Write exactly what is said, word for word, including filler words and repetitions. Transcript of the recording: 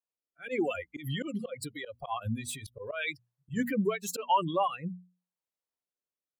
Anyway, if you would like to be a part in this year's parade, you can register online